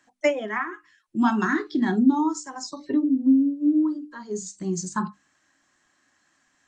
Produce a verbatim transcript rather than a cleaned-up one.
operar uma máquina, nossa, ela sofreu muita resistência, sabe?